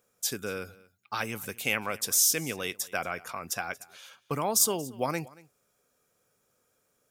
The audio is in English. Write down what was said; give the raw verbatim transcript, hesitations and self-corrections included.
to the eye of the camera to simulate that eye contact, but also wanting